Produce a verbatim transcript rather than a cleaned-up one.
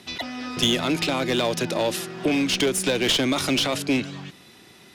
Die Anklage lautet auf umstürzlerische Machenschaften